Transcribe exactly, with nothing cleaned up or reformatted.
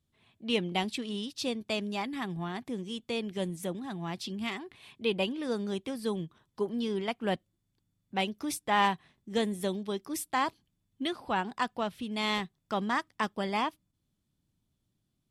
Điểm đáng chú ý, trên tem nhãn hàng hóa thường ghi tên gần giống hàng hóa chính hãng để đánh lừa người tiêu dùng cũng như lách luật. Bánh Costa gần giống với Custard, nước khoáng Aquafina có mác Aqualab.